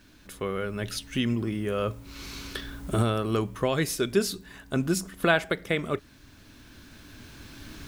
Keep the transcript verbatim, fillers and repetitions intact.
for an extremely uh, uh, low price. So this and this flashback came out